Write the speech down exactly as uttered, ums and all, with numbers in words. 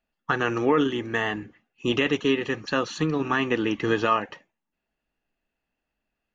An unworldly man, he dedicated himself single-mindedly to his art.